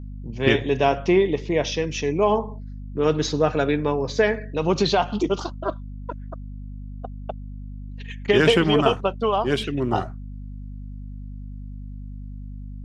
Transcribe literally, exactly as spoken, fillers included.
ולדעתי, לפי השם שלו, מאוד מסובך להבין מה הוא עושה, למרות ששאלתי אותך. יש אמונה, יש אמונה.